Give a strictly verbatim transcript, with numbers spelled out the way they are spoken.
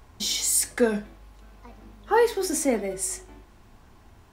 Sk. How are you supposed to say this?